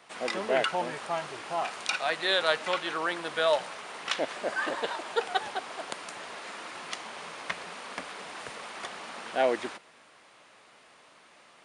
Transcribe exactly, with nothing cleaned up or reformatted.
Somebody told me to climb to the top. I did. I told you to ring the bell. Now would you